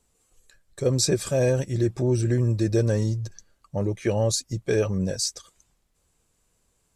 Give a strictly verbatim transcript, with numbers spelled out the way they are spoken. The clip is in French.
Comme ses frères, il épouse l'une des Danaïdes, en l'occurrence Hypermnestre.